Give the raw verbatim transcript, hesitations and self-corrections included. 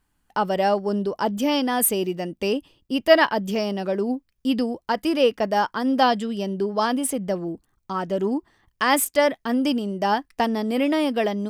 ಅವರ ಒಂದು ಅಧ್ಯಯನ ಸೇರಿದಂತೆ ಇತರ ಅಧ್ಯಯನಗಳು ಇದು ಅತಿರೇಕದ ಅಂದಾಜು ಎಂದು ವಾದಿಸಿದ್ದವು, ಆದರೂ ಆಸ್ಟರ್ ಅಂದಿನಿಂದ ತನ್ನ ನಿರ್ಣಯಗಳನ್ನು